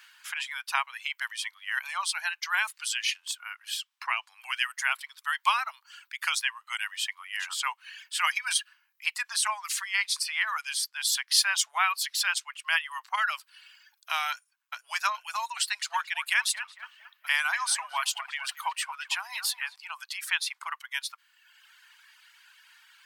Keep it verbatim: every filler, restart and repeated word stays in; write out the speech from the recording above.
finishing at the top of the heap every single year. They also had a draft positions uh, problem where they were drafting at the very bottom because they were good every single year. Sure. So, so he was he did this all in the free agency era. This this success, wild success, which Matt you were a part of. Uh, With all, with all those things working against him. And I also watched him when he was coaching with the Giants, and, you know, the defense he put up against the